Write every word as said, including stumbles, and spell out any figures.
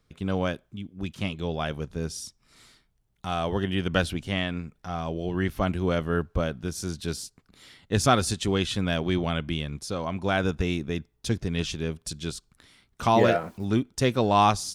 you know what, you, we can't go live with this. Uh, we're going to do the best we can. Uh, we'll refund whoever, but this is just, it's not a situation that we want to be in. So I'm glad that they, they took the initiative to just call yeah. it, loot, take a loss,